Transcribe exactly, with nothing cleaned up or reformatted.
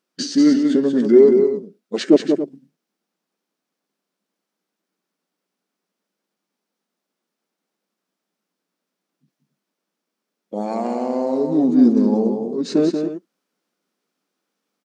Se, se eu não me engano, acho que eu fiz. Ah, não vi não. Eu sei.